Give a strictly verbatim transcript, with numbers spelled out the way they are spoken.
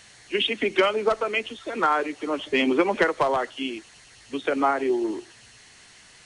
justificando exatamente o cenário que nós temos. Eu não quero falar aqui do cenário